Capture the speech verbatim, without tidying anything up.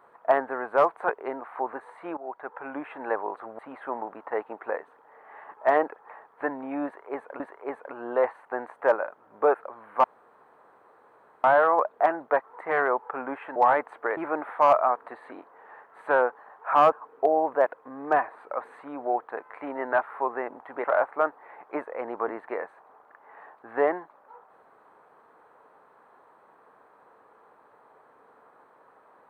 and the results are in for the seawater pollution levels. Sea swim will be taking place, and the news is is less than stellar. Both viral and bacterial pollution widespread, even far out to sea. So how all that mass of seawater clean enough for them to be triathlon is anybody's guess. Then